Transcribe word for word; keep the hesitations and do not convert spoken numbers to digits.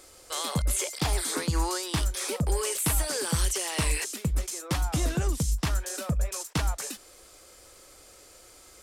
Every week with Solardo. Get loose. Turn it up, ain't no stopping.